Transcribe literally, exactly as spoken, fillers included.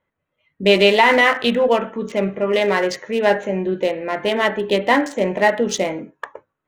Bere lana hiru gorputzen problema deskribatzen duten matematiketan zentratu zen.